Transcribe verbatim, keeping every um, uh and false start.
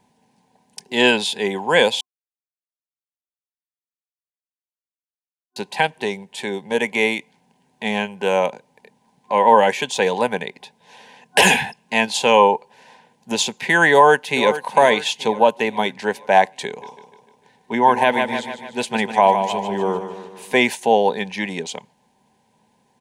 is a risk attempting to mitigate and, uh, or, or I should say eliminate. And so the superiority of Christ to what they might drift back to. We weren't having these, this many problems when we were faithful in Judaism.